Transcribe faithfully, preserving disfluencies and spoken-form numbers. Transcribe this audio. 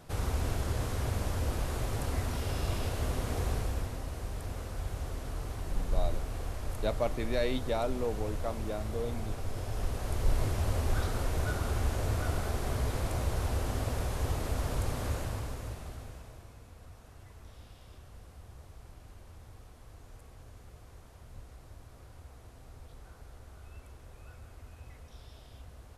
Vale. Y a partir de ahí ya lo voy cambiando en mi...